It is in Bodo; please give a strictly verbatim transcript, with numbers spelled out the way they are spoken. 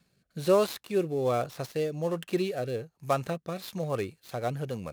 ज'स क्यूर्भ'आ सासे मददगिरि आरो बान्था पार्स महरै सागान होदोंमोन।